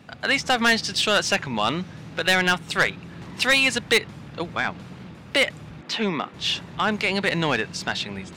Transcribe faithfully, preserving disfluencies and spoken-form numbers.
At least I've managed to destroy that second one, but there are now three. Three is a bit... oh wow. Bit too much. I'm getting a bit annoyed at smashing these